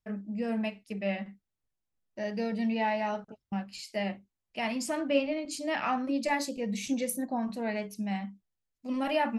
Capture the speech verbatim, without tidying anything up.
görmek gibi, e, gördüğün rüyayı algılamak işte. Yani insanın beyninin içine anlayacağı şekilde düşüncesini kontrol etme. Bunları yapmak